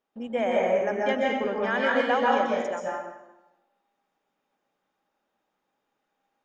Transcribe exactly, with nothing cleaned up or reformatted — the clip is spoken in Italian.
L'idea è l'ambiente coloniale dell'audienza.